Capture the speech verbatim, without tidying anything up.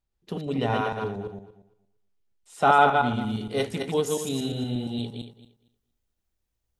Tô molhado, sabe? É tipo assim.